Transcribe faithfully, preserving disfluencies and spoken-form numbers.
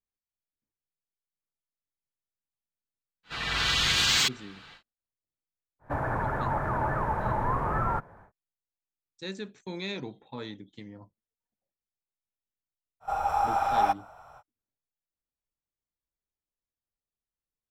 그지. 약간 재즈풍의 로파이 느낌이야. 로파이.